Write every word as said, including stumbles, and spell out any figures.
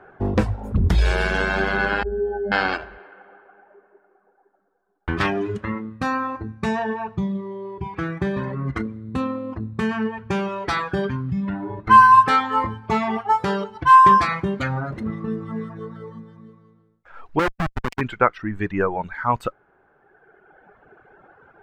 Welcome to an introductory video on how to